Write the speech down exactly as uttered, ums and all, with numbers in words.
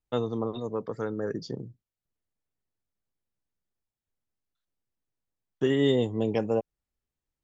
Las dos semanas las voy a pasar en Medellín. Sí, me encantaría.